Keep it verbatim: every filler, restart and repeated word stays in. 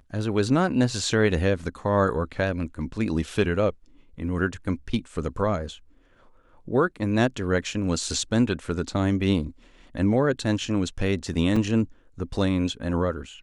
as it was not necessary to have the car or cabin completely fitted up in order to compete for the prize. Work in that direction was suspended for the time being, and more attention was paid to the engine, the planes, and rudders.